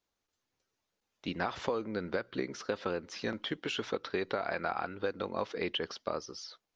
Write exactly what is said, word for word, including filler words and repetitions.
Die nachfolgenden Weblinks referenzieren typische Vertreter einer Anwendung auf Ajax-Basis.